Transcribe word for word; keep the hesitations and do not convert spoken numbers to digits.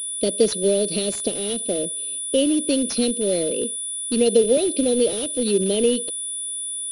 that this world has to offer. Anything temporary. You know, the world can only offer you money,